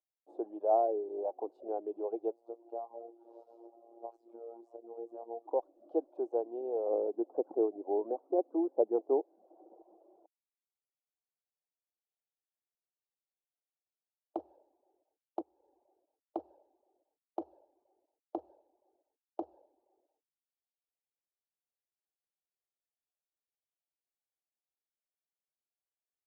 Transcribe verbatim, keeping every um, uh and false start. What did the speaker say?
celui-là et à continuer à améliorer Gapstone, car euh, parce que ça nous réserve encore quelques années euh, de très très haut niveau. Merci à tous, à bientôt.